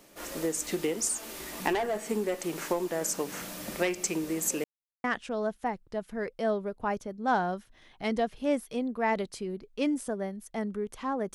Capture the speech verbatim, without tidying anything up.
the students. Another thing that informed us of writing this letter. Natural effect of her ill-requited love and of his ingratitude, insolence, and brutality.